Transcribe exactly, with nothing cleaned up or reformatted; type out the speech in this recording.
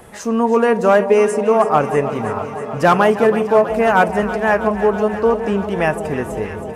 শূন্য গোলের জয় পেয়েছিল আর্জেন্টিনা। জামাইকার বিপক্ষে আর্জেন্টিনা এখন পর্যন্ত তিনটি ম্যাচ খেলেছে।